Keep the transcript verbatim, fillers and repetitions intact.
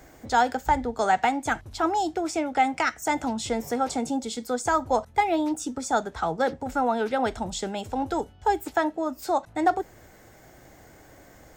找一个贩毒狗来颁奖，场面一度陷入尴尬。虽然统神随后澄清只是做效果，但仍引起不小的讨论。部分网友认为统神没风度，Toyz犯过错，难道不